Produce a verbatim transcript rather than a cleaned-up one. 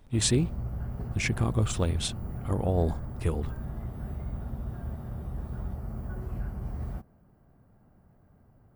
You see, the Chicago slaves are all killed.